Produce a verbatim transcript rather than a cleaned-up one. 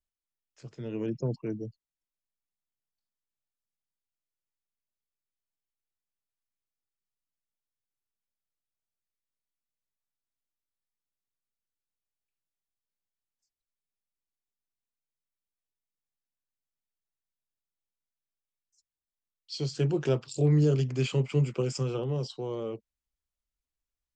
Certaines rivalités entre les deux. Ça serait beau que la première Ligue des Champions du Paris Saint-Germain soit